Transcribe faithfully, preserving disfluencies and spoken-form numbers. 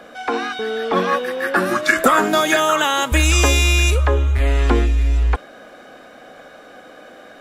Cuando yo la vi